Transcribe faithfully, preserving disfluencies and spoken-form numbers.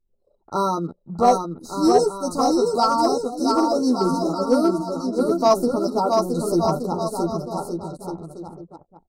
Um, but um, he is the type of guy, even when he was younger, he would fall asleep on the couch and just sleep on the couch.